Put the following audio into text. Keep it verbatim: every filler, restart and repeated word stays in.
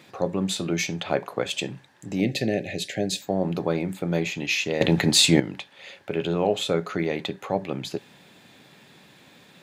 problem solution type question. The internet has transformed the way information is shared and consumed, but it has also created problems that